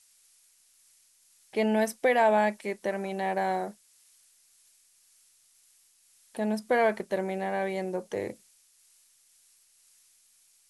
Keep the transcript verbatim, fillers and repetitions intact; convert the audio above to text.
que no esperaba que terminara, que no esperaba que terminara viéndote